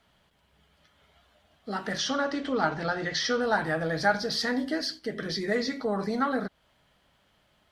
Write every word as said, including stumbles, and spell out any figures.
La persona titular de la direcció de l'àrea de les arts escèniques que presideix i coordina les